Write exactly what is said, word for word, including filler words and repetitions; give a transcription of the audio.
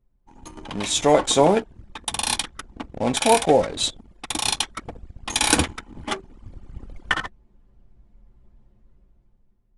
On the strike side, one's clockwise.